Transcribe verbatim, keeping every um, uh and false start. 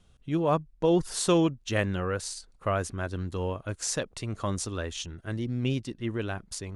"You are both so generous," cries Madame Dor, accepting consolation, and immediately relapsing